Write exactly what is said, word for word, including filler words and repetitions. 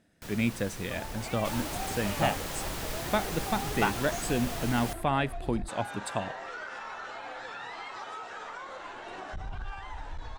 Benitez here and start saying facts. Fact, the fact facts. is, Wrexham are now five points off the top.